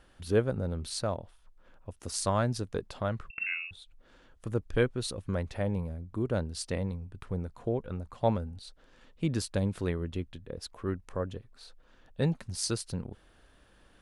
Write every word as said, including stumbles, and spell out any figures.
observant than himself of the signs of that time proposed, for the purpose of maintaining a good understanding between the court and the commons, he disdainfully rejected as crude projects, inconsistent with